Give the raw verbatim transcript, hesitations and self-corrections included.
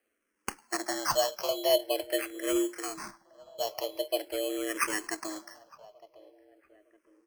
Con Deportes Green Cruz, con Deportivo Universidad Católica.